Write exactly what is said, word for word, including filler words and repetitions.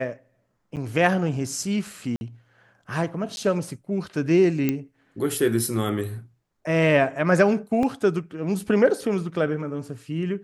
Inverno em Recife. Ai, como é que chama esse curta dele? Gostei desse nome. É, é mas é um curta, do, um dos primeiros filmes do Kleber Mendonça Filho.